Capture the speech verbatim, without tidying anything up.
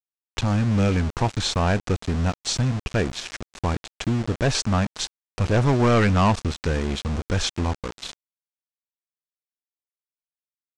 time Merlin prophesied that in that same place should fight two of the best knights that ever were in Arthur's days, and the best lovers.